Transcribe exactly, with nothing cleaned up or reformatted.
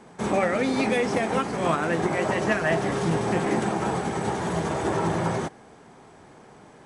好容易一根线刚说完了，一根线下来。